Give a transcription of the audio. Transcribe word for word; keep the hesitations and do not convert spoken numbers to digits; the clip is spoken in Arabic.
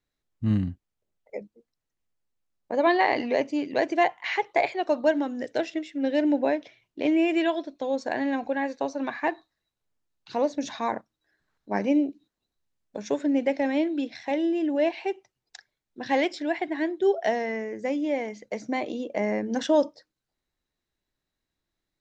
إمم. فطبعًا لأ، دلوقتي دلوقتي بقى حتى إحنا ككبار ما بنقدرش نمشي من غير موبايل، لإن هي دي لغة التواصل، أنا لمّا أكون عايزة أتواصل مع حد خلاص مش هاعرف، وبعدين باشوف إن ده كمان بيخلّي الواحد ما خلّتش الواحد عنده آآ زي اس اسمها إيه، آآ نشاط.